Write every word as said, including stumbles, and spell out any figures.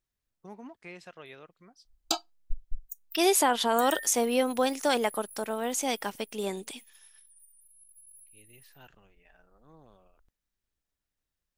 ¿Cómo, cómo? ¿Qué desarrollador? ¿Qué más? ¿Qué desarrollador se vio envuelto en la controversia de Café Cliente? ¿Qué desarrollador?